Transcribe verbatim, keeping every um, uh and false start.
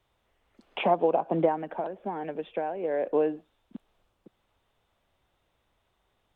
travelled up and down the coastline of Australia. It was